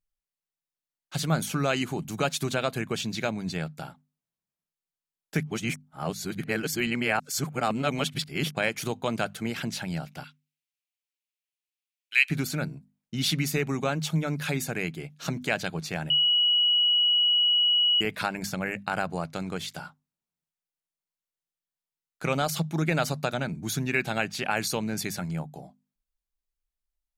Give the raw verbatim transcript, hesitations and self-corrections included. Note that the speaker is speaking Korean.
하지만 술라 이후 누가 지도자가 될 것인지가 문제였다. 특히 하우스 벨르스일미아 스그람나무시피스파의 주도권 다툼이 한창이었다. 레피두스는 이십이 세에 불과한 청년 카이사르에게 함께하자고 제안해 의 가능성을 알아보았던 것이다. 그러나 섣부르게 나섰다가는 무슨 일을 당할지 알 수 없는 세상이었고